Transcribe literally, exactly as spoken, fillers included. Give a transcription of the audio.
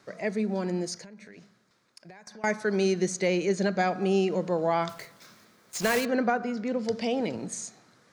for everyone in this country. That's why, for me, this day isn't about me or Barack. It's not even about these beautiful paintings.